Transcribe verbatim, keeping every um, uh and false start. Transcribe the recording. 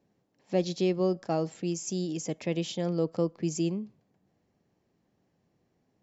Vegetable Jalfrezi is a traditional local cuisine